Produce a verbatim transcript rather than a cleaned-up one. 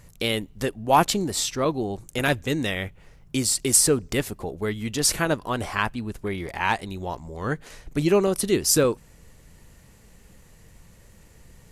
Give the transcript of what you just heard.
And that watching the struggle, and I've been there, is is so difficult, where you're just kind of unhappy with where you're at and you want more, but you don't know what to do. So